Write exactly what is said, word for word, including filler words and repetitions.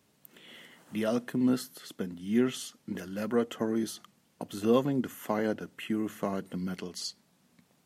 The alchemist spent years in their laboratories observing the fire that purified the metals.